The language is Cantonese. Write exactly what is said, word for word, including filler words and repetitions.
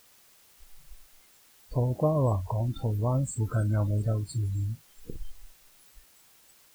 土瓜灣港台灣附近有無幼稚園？